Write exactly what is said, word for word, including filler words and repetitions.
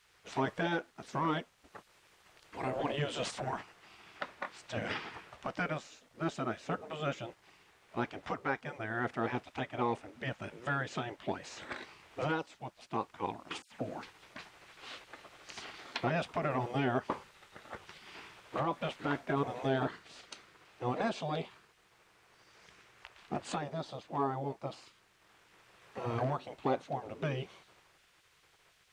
Just like that. That's right. What I want to use this for is to put that as, this in a certain position I can put back in there after I have to take it off and be at the very same place. That's what the stop collar is for. I just put it on there, drop this back down in there. Now initially, let's say this is where I want this uh, working platform to be.